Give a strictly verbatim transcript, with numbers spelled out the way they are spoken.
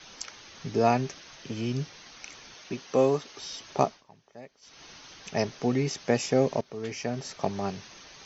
Blunt Inn, People's Park Complex and Police Special Operations Command.